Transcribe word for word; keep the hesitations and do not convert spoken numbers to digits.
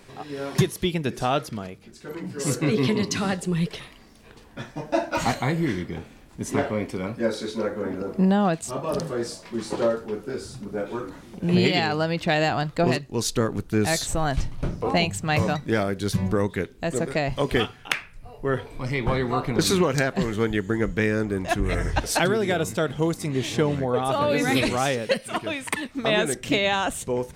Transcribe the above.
Yeah. You could speak into Todd's mic. It's coming through. Speak into Todd's mic. I, I hear you good. It's yeah. not going to them? Yes, it's not going to them. No, it's... How about if I, we start with this? Would that work? Maybe. Yeah, let me try that one. Go we'll, ahead. We'll start with this. Excellent. Oh. Thanks, Michael. Oh, yeah, I just broke it. That's okay. Okay. We're, well, hey, while you're working... This is what happens when you bring a band into a, a I really got to start hosting this show more it's often. This right. is a riot. It's always mass chaos. Both